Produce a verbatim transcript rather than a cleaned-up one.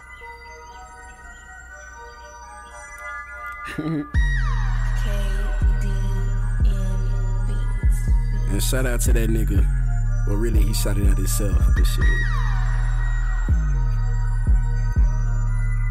And shout out to that nigga. Well, really, he shouted out himself, but shit.